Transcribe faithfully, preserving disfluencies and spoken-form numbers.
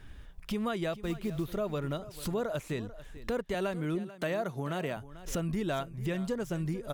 किंवा यापैकी दुसरा वर्ण स्वर असेल तर त्याला मिळून तयार होणाऱ्या संधीला व्यंजन संधी